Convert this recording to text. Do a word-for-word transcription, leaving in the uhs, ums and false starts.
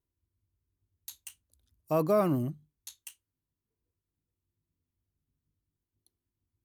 ọgọ́rùn-ún